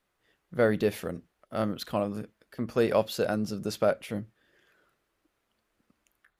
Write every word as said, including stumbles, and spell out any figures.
very different. Um, it's kind of the complete opposite ends of the spectrum.